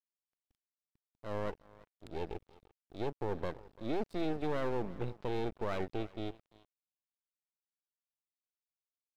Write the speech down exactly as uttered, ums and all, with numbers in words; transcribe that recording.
और ये देखिए ये प्रोडक्ट, ये चीज जो है वो बेहतरीन क्वालिटी की